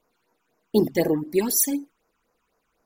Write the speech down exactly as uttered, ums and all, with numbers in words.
interrumpióse